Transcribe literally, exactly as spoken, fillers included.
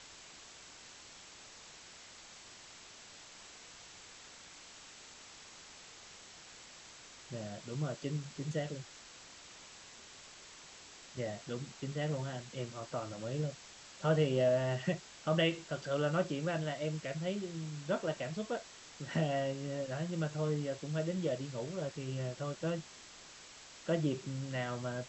Dạ đúng rồi, chính chính xác luôn. Dạ đúng, chính xác luôn á anh, em hoàn toàn đồng ý luôn. Thôi thì à, hôm nay thật sự là nói chuyện với anh là em cảm thấy rất là cảm xúc á. Là đó, nhưng mà thôi giờ cũng phải đến giờ đi ngủ rồi thì à, thôi có có dịp nào mà